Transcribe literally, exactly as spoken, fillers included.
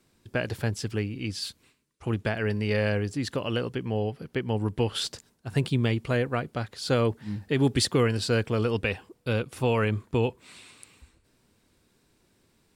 He's better defensively. He's probably better in the air. He's got a little bit more, a bit more robust. I think he may play at right back, so mm. it would be squaring the circle a little bit uh, for him. But